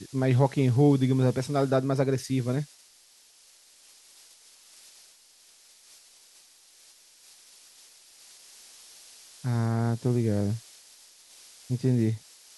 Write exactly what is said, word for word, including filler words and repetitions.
mais rock and roll, digamos, a personalidade mais agressiva, né? Ah, tô ligado. Entendi.